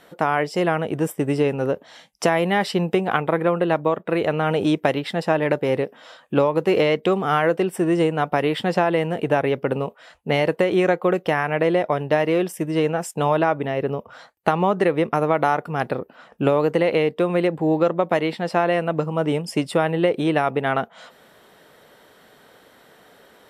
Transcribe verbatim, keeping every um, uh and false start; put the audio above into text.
താഴ്ചയിലാണ് ഇത് സ്ഥിതി ചെയ്യുന്നത്. ചൈന ഷിൻപിങ് അണ്ടർഗ്രൗണ്ട് ലബോറട്ടറി എന്നാണ് ഈ പരീക്ഷണശാലയുടെ പേര്. ലോകത്ത് ഏറ്റവും ആഴത്തിൽ സ്ഥിതി ചെയ്യുന്ന പരീക്ഷണശാല എന്ന് ഇതറിയപ്പെടുന്നു. നേരത്തെ ഈ റെക്കോർഡ് കാനഡയിലെ ഒൻറ്റാരിയോയിൽ സ്ഥിതി ചെയ്യുന്ന സ്നോ ലാബിനായിരുന്നു. തമോദ്രവ്യം അഥവാ ഡാർക്ക് മാറ്റർ. ലോകത്തിലെ ഏറ്റവും വലിയ ഭൂഗർഭ പരീക്ഷണശാല എന്ന ബഹുമതിയും സിച്വാനിലെ ഈ ലാബിനാണ്.